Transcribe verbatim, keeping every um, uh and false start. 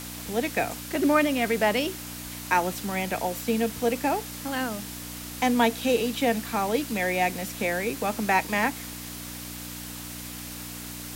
Politico. Good morning, everybody. Alice Miranda Olstein of Politico. Hello. And my K H N colleague, Mary Agnes Carey. Welcome back, Mac.